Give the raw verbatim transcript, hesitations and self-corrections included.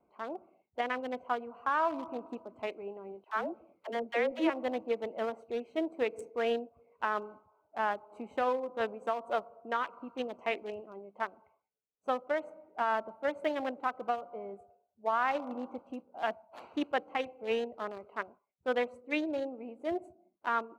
tongue. Then I'm going to tell you how you can keep a tight rein on your tongue. And then thirdly, I'm going to give an illustration to explain, um, uh, to show the results of not keeping a tight rein on your tongue. So first, uh, the first thing I'm going to talk about is why we need to keep a, keep a tight rein on our tongue. So there's three main reasons. Um,